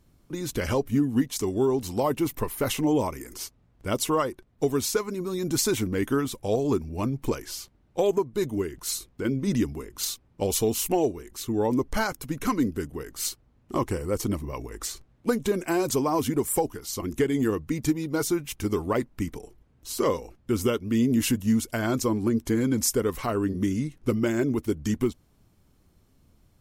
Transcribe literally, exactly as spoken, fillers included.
to help you reach the world's largest professional audience. That's right. Over seventy million decision makers all in one place. All the big wigs, then medium wigs. Also small wigs who are on the path to becoming big wigs. Okay, that's enough about wigs. LinkedIn Ads allows you to focus on getting your B two B message to the right people. So, does that mean you should use ads on LinkedIn instead of hiring me, the man with the deepest...